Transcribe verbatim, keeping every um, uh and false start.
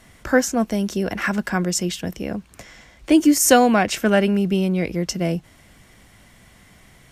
personal thank you and have a conversation with you. Thank you so much for letting me be in your ear today.